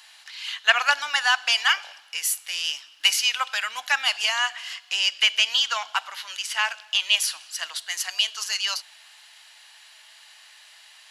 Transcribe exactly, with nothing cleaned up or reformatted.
La verdad no me da pena este, decirlo, pero nunca me había eh, detenido a profundizar en eso, o sea, los pensamientos de Dios.